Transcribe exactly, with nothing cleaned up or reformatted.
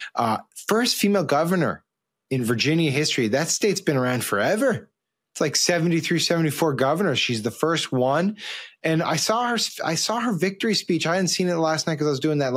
Uh, first female governor in Virginia history. That state's been around forever. It's like seventy-three, seventy-four governors. She's the first one. And I saw her, I saw her victory speech. I hadn't seen it last night because I was doing that